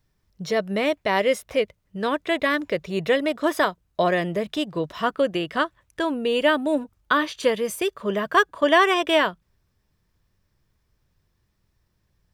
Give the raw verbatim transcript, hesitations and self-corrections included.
जब मैं पेरिस स्थित नोत्र डेम कैथेड्रल में घुसा और अंदर की गुफा को देखा तो मेरा मुंह आश्चर्य से खुला का खुला रह गया।